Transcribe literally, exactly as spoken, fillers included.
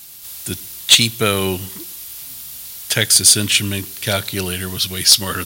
the cheapo Texas Instrument calculator was way smarter